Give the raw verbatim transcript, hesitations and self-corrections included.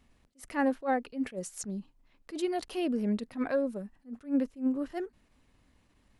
This kind of work interests me. Could you not cable him to come over and bring the thing with him?"